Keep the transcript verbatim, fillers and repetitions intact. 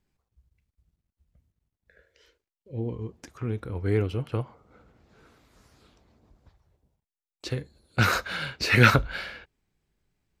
어 그러니까요. 왜 이러죠 저? 제 제가